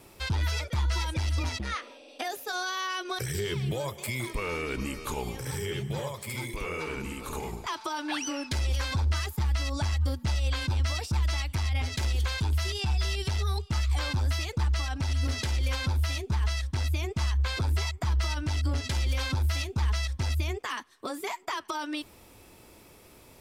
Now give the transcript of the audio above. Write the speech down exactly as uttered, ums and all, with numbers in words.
Eu sou a mãe. Reboque Pânico. Reboque Pânico. Tá pro amigo dele, eu vou passar do lado dele, debochar da cara dele. E se ele vir roncar, eu vou sentar pro amigo dele. Eu vou sentar, vou sentar, vou sentar pro amigo dele. Eu vou sentar, vou sentar, vou sentar pro amigo.